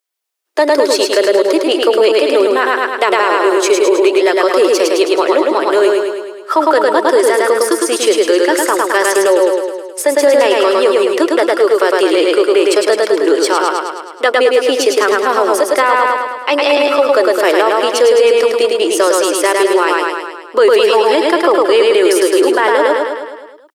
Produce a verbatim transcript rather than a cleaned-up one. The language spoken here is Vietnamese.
Tân thủ chỉ cần một thiết bị công nghệ kết nối mạng, đảm bảo đường truyền ổn định là có thể trải nghiệm mọi lúc mọi nơi, không cần mất thời gian công sức di chuyển tới các sòng casino. Sân chơi này có nhiều hình thức đặt cược và tỷ lệ cược để cho tân thủ lựa chọn. Đặc biệt khi chiến thắng hoa hồng rất cao, anh em không cần phải lo khi chơi game thông tin bị rò rỉ ra bên ngoài, bởi vì hầu hết các cổng game đều sở hữu ba lớp.